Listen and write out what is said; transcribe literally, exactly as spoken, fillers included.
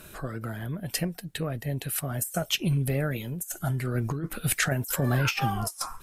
program attempted to identify such invariants under a group of transformations.